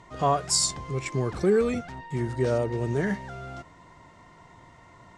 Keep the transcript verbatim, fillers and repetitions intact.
pots much more clearly. You've got one there.